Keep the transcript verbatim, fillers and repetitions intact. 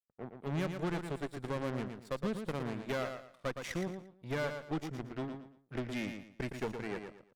у меня борются вот эти два момента. С одной стороны, я хочу, я очень люблю людей при всем при этом.